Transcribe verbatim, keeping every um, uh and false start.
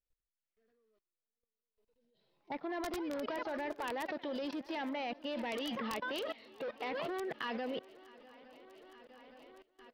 এখন আমাদের নৌকা চড়ার পালা। তো চলে এসেছি আমরা একেবারেই ঘাটে। তো এখন আগামী